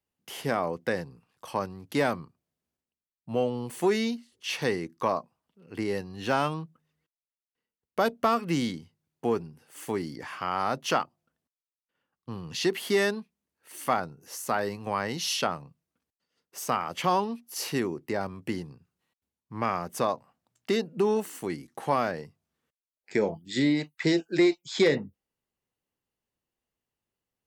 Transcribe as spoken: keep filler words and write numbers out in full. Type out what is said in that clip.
條電看檢，蒙灰斜角連讓，八百里本回下閘，五十片反西外上，沙窗潮點邊，馬足跌路飛快，強而霹靂顯。